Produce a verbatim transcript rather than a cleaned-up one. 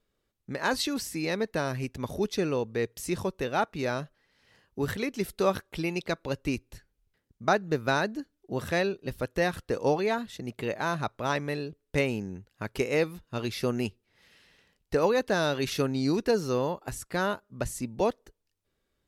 מאז שהוא סיים את ההתמחות שלו בפסיכותרפיה, הוא החליט לפתוח קליניקה פרטית. בד בבד, הוא החל לפתח תיאוריה שנקראה הפריימל פיין, הכאב הראשוני. תיאוריית הראשוניות הזו עסקה בסיבות